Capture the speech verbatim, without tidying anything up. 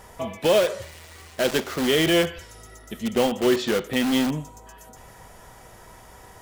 But as a creator, if you don't voice your opinion,